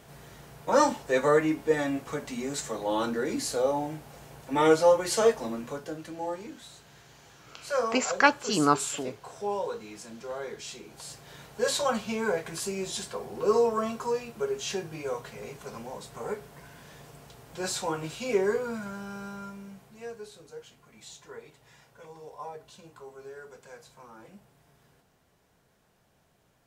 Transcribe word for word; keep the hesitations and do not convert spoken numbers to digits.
Well, they've already been put to use for laundry, so I might as well recycle them and put them to more use. So, Ты скотина, Су. Qualities in dryer sheets. This one here I can see is just a little wrinkly, but it should be okay for the most part. This one here, um, yeah, this one's actually pretty straight. Got a little odd kink over there, but that's fine.